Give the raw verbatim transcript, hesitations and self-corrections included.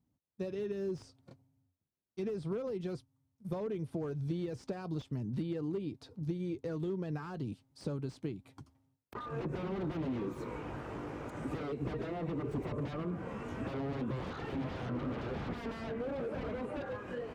that it is it is really just voting for the establishment, the elite, the Illuminati, so to speak. They don't want to be in the news. They, they don't want people to talk about them. They don't want to go